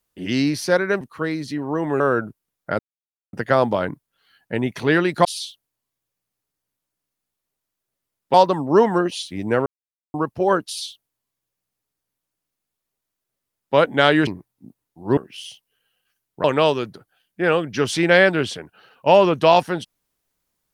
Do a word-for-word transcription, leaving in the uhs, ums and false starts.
He said it in crazy rumor heard at the combine, and he clearly called, called them rumors. He never reports. But now you're rumors. Oh no, the you know Josina Anderson. Oh, the Dolphins